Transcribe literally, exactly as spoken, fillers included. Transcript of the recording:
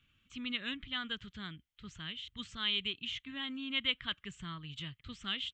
timini ön planda tutan TUSAŞ, bu sayede iş güvenliğine de katkı sağlayacak. TUSAŞ,